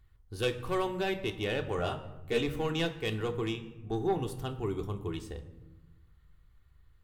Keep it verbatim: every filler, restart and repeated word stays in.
যক্ষৰঙ্গাই তেতিয়াৰে পৰা কেলিফৰ্ণিয়াক কেন্দ্ৰ কৰি বহু অনুষ্ঠান পৰিৱেশন কৰিছে।